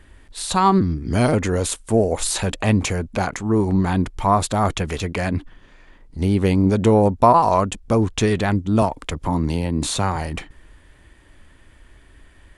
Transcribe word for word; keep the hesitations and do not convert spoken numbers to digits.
Some murderous force had entered that room and passed out of it again, leaving the door barred, bolted, and locked upon the inside.